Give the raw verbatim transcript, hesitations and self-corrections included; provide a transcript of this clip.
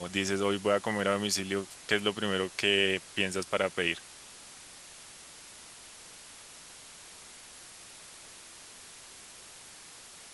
dices hoy voy a comer a domicilio, ¿qué es lo primero que piensas para pedir?